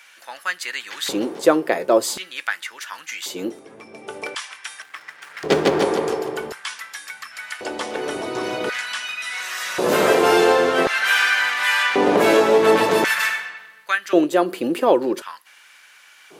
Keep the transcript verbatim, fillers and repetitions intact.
狂欢节的游行将改到悉尼板球场举行。观众将凭票入场。